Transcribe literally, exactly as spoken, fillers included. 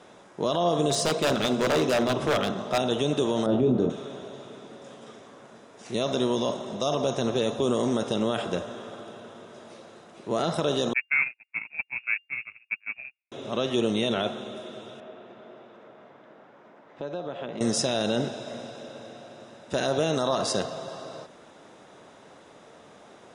وروى ابن السكن عن بريدة مرفوعا قال جندب وما جندب يضرب ضربة فيكون أمة واحدة. وأخرج رجل يلعب فذبح إنسانا فأبان رأسه